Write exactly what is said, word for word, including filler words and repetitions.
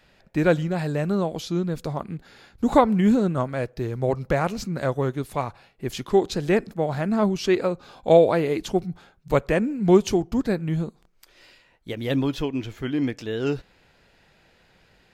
Det, der ligner halvandet år siden efterhånden. Nu kom nyheden om, at Morten Bertelsen er rykket fra F C K Talent, hvor han har huseret, over i A-truppen. Hvordan modtog du den nyhed? Jamen, jeg modtog den selvfølgelig med glæde.